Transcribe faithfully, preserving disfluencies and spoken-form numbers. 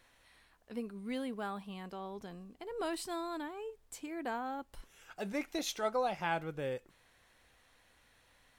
I think really well handled and, and emotional, and I teared up. I think the struggle I had with it